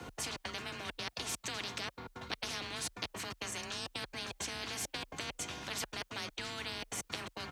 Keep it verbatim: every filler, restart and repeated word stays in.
Nacional de Memoria Histórica, manejamos enfoques de niños, niñas y adolescentes, personas mayores, enfoques